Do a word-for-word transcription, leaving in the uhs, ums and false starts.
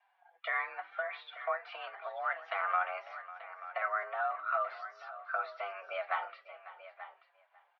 During the first fourteen award ceremonies, there were no hosts hosting the event.